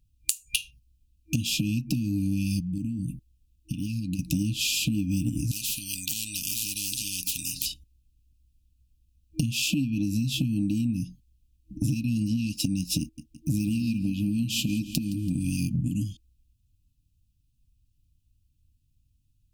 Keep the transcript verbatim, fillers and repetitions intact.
Eshweta ya bururu eri ahagati y'eshushu ibiri zeshonda ez'erangi ya kinekye. Eshushu ibiri zeshonda z'erangi ya kinekye ziri aha rubaju rw'eshweta ya bururu.